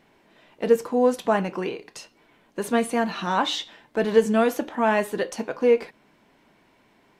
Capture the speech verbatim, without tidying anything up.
It is caused by neglect. This may sound harsh, but it is no surprise that it typically occurs